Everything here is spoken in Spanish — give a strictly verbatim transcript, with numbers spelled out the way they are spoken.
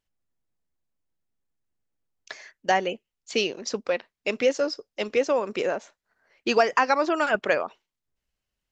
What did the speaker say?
Dale, sí, súper. ¿Empiezo, empiezo o empiezas? Igual, hagamos uno de prueba.